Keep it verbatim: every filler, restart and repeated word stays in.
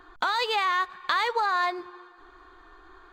Oh yeah, I won!